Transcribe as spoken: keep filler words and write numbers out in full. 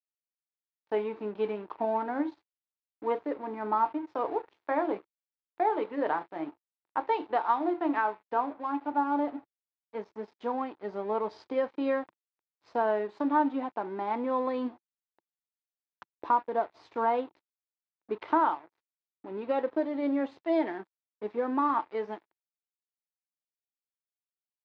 So you can get in corners with it when you're mopping. So it works fairly, fairly good, I think. I think the only thing I don't like about it is this joint is a little stiff here. So sometimes you have to manually pop it up straight, because when you go to put it in your spinner, if your mop isn't